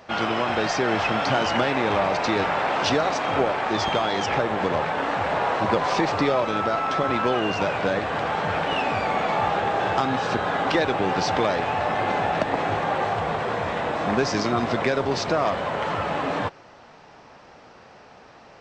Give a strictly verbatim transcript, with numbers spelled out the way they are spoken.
To the one-day series from Tasmania last year, just what this guy is capable of. He got fifty odd in about twenty balls that day. Unforgettable display. And this is an unforgettable start.